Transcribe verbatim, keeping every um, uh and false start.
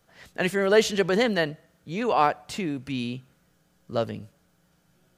And if you're in a relationship with him, then you ought to be loving.